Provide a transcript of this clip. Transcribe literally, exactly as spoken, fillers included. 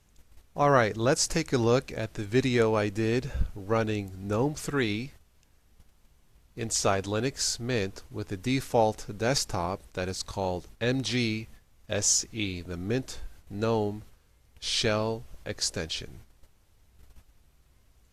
Alright, let's take a look at the video I did running GNOME three inside Linux Mint with the default desktop that is called M G S E, the Mint GNOME Shell extension.